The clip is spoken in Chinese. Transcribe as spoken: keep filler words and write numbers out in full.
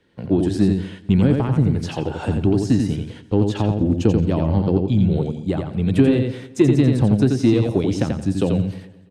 过，就是你们会发现你们吵的很多事情都超不重要，然后都一模一样，你们就会渐渐从这些回想之中